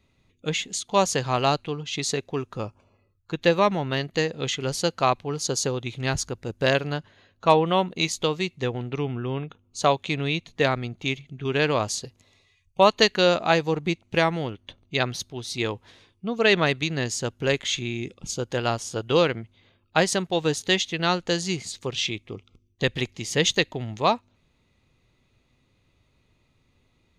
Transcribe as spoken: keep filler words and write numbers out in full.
Își scoase halatul și se culcă. Câteva momente își lăsă capul să se odihnească pe pernă, ca un om istovit de un drum lung sau chinuit de amintiri dureroase. Poate că ai vorbit prea mult, i-am spus eu. Nu vrei mai bine să plec și să te las să dormi? Ai să-mi povestești în altă zi sfârșitul. Te plictisește cumva?